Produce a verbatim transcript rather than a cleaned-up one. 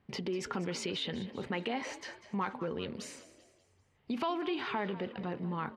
Today's conversation with my guest, Mark Williams. You've already heard a bit about Mark